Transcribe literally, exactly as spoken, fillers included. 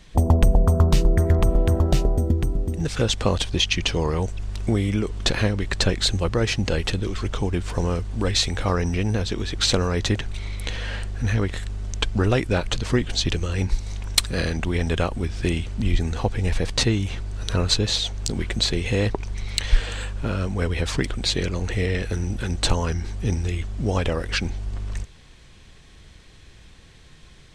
In the first part of this tutorial we looked at how we could take some vibration data that was recorded from a racing car engine as it was accelerated and how we could relate that to the frequency domain, and we ended up with the using the hopping F F T analysis that we can see here, um, where we have frequency along here and, and time in the y direction.